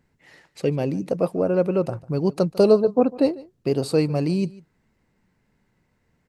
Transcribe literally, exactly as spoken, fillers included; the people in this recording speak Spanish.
Soy malita para jugar a la pelota. Me gustan todos los deportes, pero soy malita.